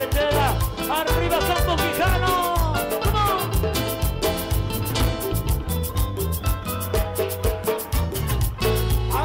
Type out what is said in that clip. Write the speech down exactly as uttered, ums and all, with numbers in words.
Arriba Santo Quijano.